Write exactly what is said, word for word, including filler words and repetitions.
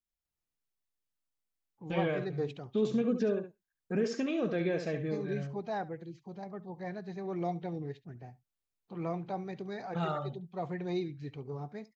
वो सही आपके बात लिए है। बेस्ट तो ऑप्शन है। उसमें कुछ रिस्क नहीं होता क्या, एस आई पी नहीं, रिस्क वगैरह? होता है, बट रिस्क होता है, बट वो क्या है ना, जैसे वो लॉन्ग टर्म इन्वेस्टमेंट है, तो लॉन्ग टर्म में तुम्हें अल्टीमेटली हाँ। तुम प्रॉफिट में ही एग्जिट होगे वहां पे।